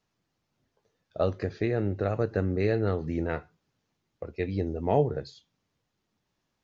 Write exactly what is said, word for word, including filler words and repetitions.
El cafè entrava també en el dinar, perquè havien de moure's.